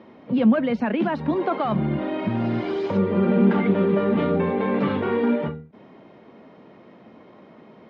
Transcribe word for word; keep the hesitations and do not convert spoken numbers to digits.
y en muebles arribas punto com.